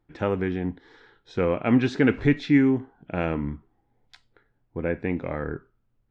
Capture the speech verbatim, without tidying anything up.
television. So I'm just going to pitch you um, what I think are